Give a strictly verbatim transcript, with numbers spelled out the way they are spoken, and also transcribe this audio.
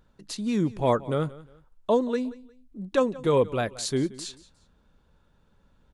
It's you, partner. Only, don't go a black suits.